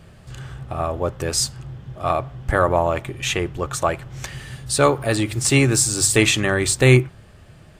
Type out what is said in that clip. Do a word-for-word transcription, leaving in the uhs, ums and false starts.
uh, what this uh, parabolic shape looks like. So as you can see, this is a stationary state.